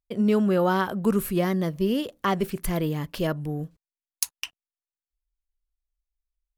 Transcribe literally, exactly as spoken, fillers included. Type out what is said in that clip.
nĩ ũmwe wa ngurubu ya nathi a thibitarĩ ya Kiambu.